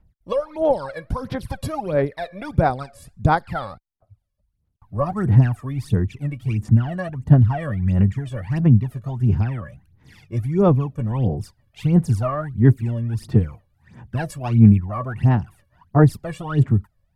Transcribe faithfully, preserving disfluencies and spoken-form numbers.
Learn more and purchase the two-way at new balance dot com. Robert Half research indicates nine out of ten hiring managers are having difficulty hiring. If you have open roles, chances are you're feeling this too. That's why you need Robert Half. Our specialized recruitment